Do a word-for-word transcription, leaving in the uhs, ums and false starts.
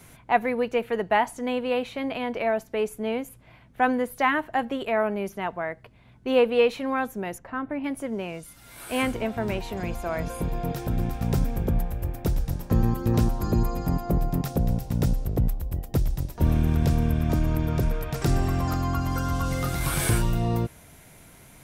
Every weekday for the best in aviation and aerospace news from the staff of the Aero News Network, the aviation world's most comprehensive news and information resource.